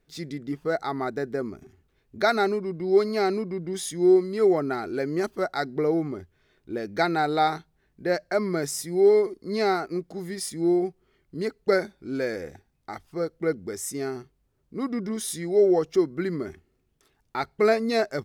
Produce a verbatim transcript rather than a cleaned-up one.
tsiɖiɖi ƒe amadede me. Ghana nuɖuɖuwo nye nuɖuɖu siwo míewɔna le míaƒe agblewo me le Ghana la ɖe eme siwo nye ŋkuvi siwo míekpe le aƒe kple gbe sia. Nuɖuɖu si wowɔ tso bli me. Akple nye